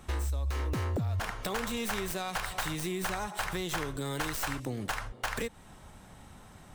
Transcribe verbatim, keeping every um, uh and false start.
só colocado. Então deslizar, deslizar, vem jogando esse bunda.